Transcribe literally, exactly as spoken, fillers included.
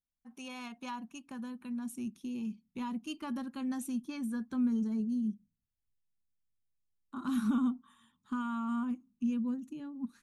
आती है, प्यार की कदर करना सीखिए। प्यार की कदर करना सीखिए, इज्जत तो मिल जाएगी। हाँ, ये बोलती है वो।